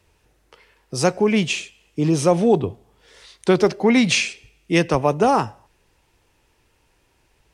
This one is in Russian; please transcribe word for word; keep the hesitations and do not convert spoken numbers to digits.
за кулич или за воду, то этот кулич и эта вода